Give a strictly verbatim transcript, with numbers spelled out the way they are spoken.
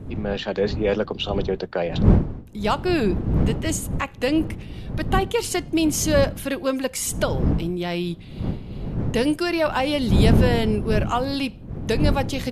Immersia, dis eerlik om saam met jou te kuier. Jaco, dit is, ek dink, partykeer sit mens so vir 'n oomblik stil en jy dink oor jou eie lewe en oor al die dinge wat jy